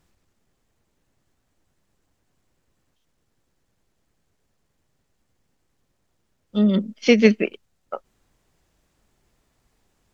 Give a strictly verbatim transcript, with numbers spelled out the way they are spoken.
Mm, sí, sí, sí.